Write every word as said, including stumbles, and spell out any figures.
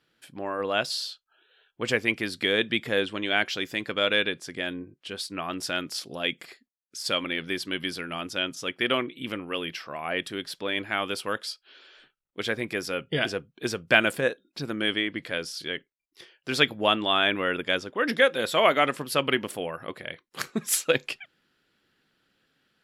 more or less, which I think is good because when you actually think about it, it's, again, just nonsense. Like so many of these movies are nonsense. Like they don't even really try to explain how this works, which I think is a yeah. is a is a benefit to the movie because like, there's like one line where the guy's like, "Where'd you get this?" "Oh, I got it from somebody before." Okay. It's like